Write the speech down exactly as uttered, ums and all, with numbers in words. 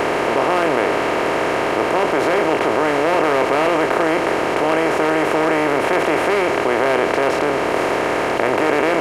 behind me. The pump is able to bring water up out of the creek twenty, thirty, forty, even fifty feet, we've had it tested, and get it in